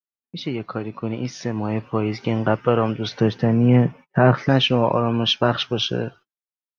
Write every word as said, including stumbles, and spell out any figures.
میشه یه کاری کنی این سه ماه پاییز که اینقدر برام دوست داشتنیه تلخ نشه و آرامش بخش باشه؟